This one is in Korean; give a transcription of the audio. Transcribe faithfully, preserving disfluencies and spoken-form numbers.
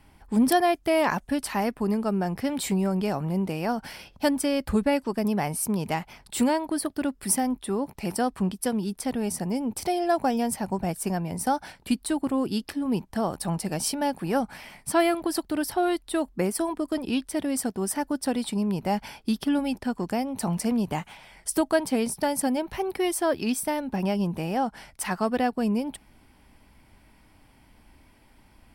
운전할 때 앞을 잘 보는 것만큼 중요한 게 없는데요. 현재 돌발 구간이 많습니다. 중앙고속도로 부산 쪽 대저 분기점 이 차로에서는 트레일러 관련 사고 발생하면서 뒤쪽으로 이 킬로미터 정체가 심하고요. 서해안고속도로 서울 쪽 매송 부근 일 차로에서도 사고 처리 중입니다. 이 킬로미터 구간 정체입니다. 수도권 제일 수단선은 판교에서 일산 방향인데요. 작업을 하고 있는